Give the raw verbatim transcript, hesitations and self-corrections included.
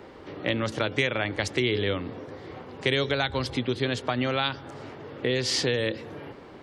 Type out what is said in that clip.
en nuestra tierra, en Castilla y León. Creo que la Constitución española es eh,